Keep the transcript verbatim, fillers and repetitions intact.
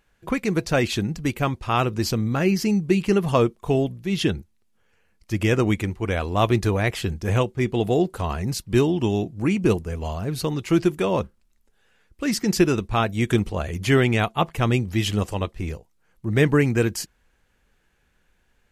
A quick invitation to become part of this amazing beacon of hope called Vision. Together we can put our love into action to help people of all kinds build or rebuild their lives on the truth of God. Please consider the part you can play during our upcoming Vision-a-thon appeal, remembering that it's